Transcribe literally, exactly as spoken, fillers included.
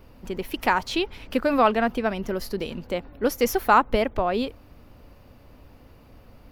ed efficaci che coinvolgano attivamente lo studente. Lo stesso fa per poi